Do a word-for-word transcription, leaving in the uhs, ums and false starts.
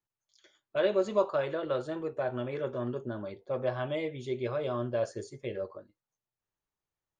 برای بازی با کایلا لازم بود برنامه‌ای را دانلود نمایید تا به همه ویژگی‌های آن دسترسی پیدا کنید.